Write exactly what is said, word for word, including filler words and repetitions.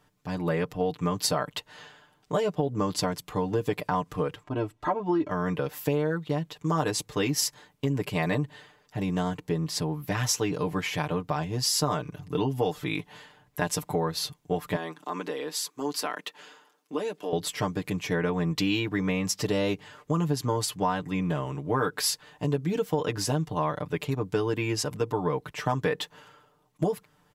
by Leopold Mozart. Leopold Mozart's prolific output would have probably earned a fair yet modest place in the canon had he not been so vastly overshadowed by his son, little Wolfie. That's, of course, Wolfgang Amadeus Mozart. Leopold's Trumpet Concerto in D remains today one of his most widely known works, and a beautiful exemplar of the capabilities of the Baroque trumpet. Wolf